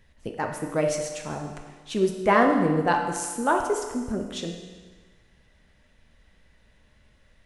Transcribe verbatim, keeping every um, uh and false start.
I think that was the greatest triumph. She was down on him without the slightest compunction.